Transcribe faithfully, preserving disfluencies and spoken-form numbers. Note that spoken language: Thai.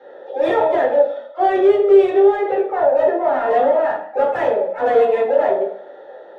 นี่เราอยากจะเฮ้ยยินดีด้วยเป็นกล่องก็จะมาแล้วเนี่ยแล้วแต่งอะไรยังไงเมื่อไหร่